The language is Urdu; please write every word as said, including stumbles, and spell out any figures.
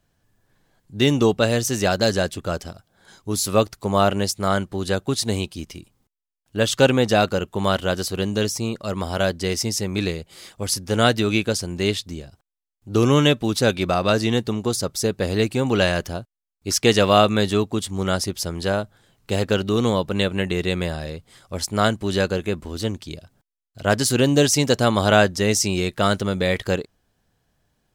دن دوپہر سے زیادہ جا چکا تھا۔ اس وقت کمار نے اسنان پوجا کچھ نہیں کی تھی۔ لشکر میں جا کر کمار راجا سریندر سنگھ اور مہاراج جے سنگھ سے ملے اور سدھناتھ یوگی کا سندیش دیا۔ دونوں نے پوچھا کہ بابا جی نے تم کو سب سے پہلے کیوں بلایا تھا؟ اس کے جواب میں جو کچھ مناسب سمجھا کہہ کر دونوں اپنے اپنے ڈیرے میں آئے اور اسنان پوجا کر کے بھوجن کیا۔ راجا سریندر سنگھ تتھا مہاراج جے سنگھ ایکانت میں بیٹھ کر